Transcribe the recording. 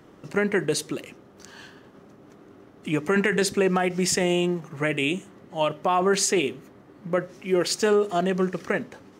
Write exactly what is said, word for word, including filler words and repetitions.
printer display. Your printer display might be saying ready or power save, but you're still unable to print.